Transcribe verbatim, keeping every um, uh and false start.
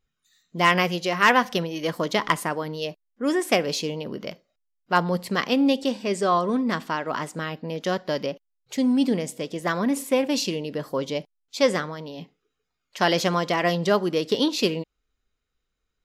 در نتیجه هر وقت که میدیده خواجه عصبانیه، روز سرو شیرینی بوده و مطمئنه که هزارون نفر رو از مرگ نجات داده، چون میدونسته که زمان سرو شیرینی به خواجه چه زمانیه. چالش ماجرا اینجا بوده که این شیرینی